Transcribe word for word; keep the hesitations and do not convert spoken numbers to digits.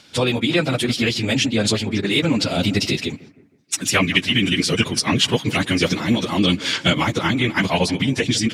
Tolle Immobilie und dann natürlich die richtigen Menschen, die eine solche Immobilie beleben und äh, die Identität geben. Sie haben die Betriebe in der Living Circle kurz angesprochen. Vielleicht können Sie auf den einen oder anderen äh, weiter eingehen, einfach auch aus immobilientechnischen